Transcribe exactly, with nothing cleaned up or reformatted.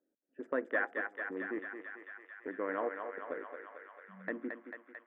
just like gas, gas, gas, gas, gas, they're going all over the place. And